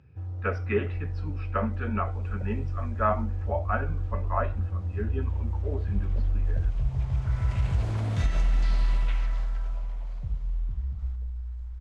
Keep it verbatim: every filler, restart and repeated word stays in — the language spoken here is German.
Das Geld hierzu stammte nach Unternehmensangaben vor allem von reichen Familien und Großindustriellen.